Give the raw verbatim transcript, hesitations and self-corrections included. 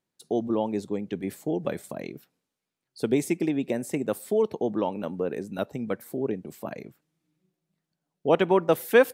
oblong is going to be four by five. So basically we can say the fourth oblong number is nothing but four into five. What about the fifth